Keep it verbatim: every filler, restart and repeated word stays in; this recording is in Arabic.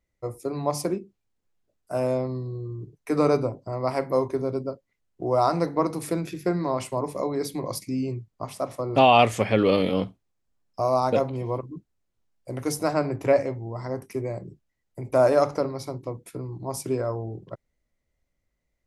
فيلم مصري. أم، كده رضا، انا بحب قوي كده رضا. وعندك برضو فيلم، في فيلم مش معروف قوي اسمه الاصليين، معرفش تعرفه ولا لا. اه عارفه، حلو قوي اه. اه عجبني برضو، ان قصة ان احنا بنتراقب وحاجات كده يعني. انت ايه اكتر مثلا، طب فيلم مصري او